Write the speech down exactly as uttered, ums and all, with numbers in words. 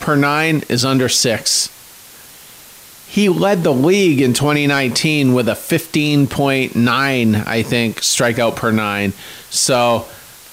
per nine is under six. He led the league in twenty nineteen with a fifteen point nine, I think, strikeout per nine. So